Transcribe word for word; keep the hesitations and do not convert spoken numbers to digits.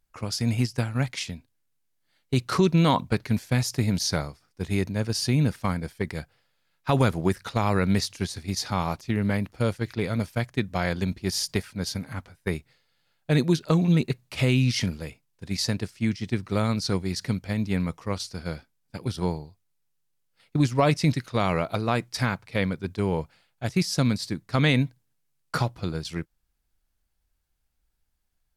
cross in his direction. He could not but confess to himself that he had never seen a finer figure. However, with Clara mistress of his heart, he remained perfectly unaffected by Olympia's stiffness and apathy, and it was only occasionally that he sent a fugitive glance over his compendium across to her. That was all. He was writing to Clara. A light tap came at the door. At his summons to "Come in," Coppola's replied.